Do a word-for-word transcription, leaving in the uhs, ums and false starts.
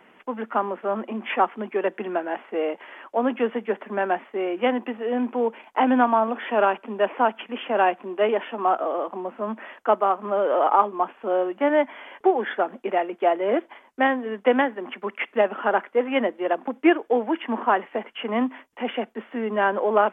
respublikamızın inkişafını görə bilməməsi, onu gözə götürməməsi, yəni bizim bu əmin-amanlıq şəraitində, sakitlik şəraitində yaşamağımızın qabağını alması, yəni bu uçdan irəli gəlir. Mən deməzdim ki, bu kütləvi xarakter, yenə deyirəm, bu bir ovuc müxalifətçinin təşəbbüsü ilə, onlar